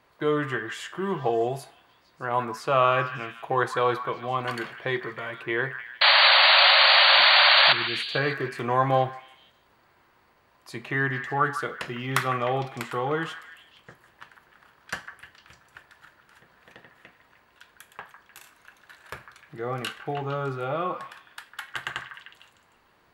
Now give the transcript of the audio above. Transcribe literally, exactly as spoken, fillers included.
goes your screw holes around the side, and of course I always put one under the paper back here. So you just take, it's a normal security Torx that they use on the old controllers. Go and you pull those out.